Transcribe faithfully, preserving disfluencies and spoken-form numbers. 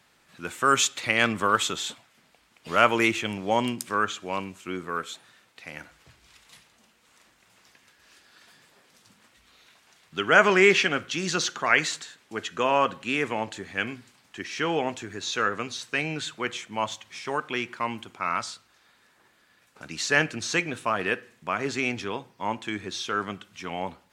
to the first ten verses. Revelation one, verse one through verse ten. The revelation of Jesus Christ, which God gave unto him, to show unto his servants things which must shortly come to pass. And he sent and signified it by his angel unto his servant John,